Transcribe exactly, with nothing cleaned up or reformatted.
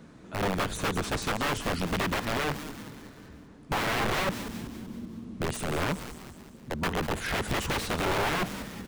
à l'anniversaire de sa servance, au jubilé d'Ariel. Mais ça va. D'abord le chef François Sarah,